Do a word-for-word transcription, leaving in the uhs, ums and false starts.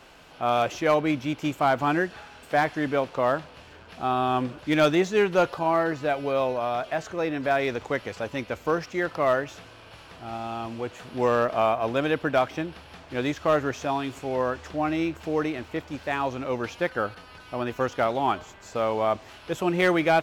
uh, Shelby G T five hundred, factory built car. Um, you know, these are the cars that will uh, escalate in value the quickest. I think the first year cars, um, which were uh, a limited production, you know, these cars were selling for twenty, forty, and fifty thousand over sticker when they first got launched. So uh, this one here we got